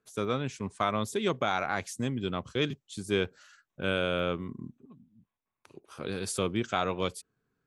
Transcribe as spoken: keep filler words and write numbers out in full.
زدنشون فرانسه یا برعکس نمیدونم، خیلی چیز حسابی قراقاتی.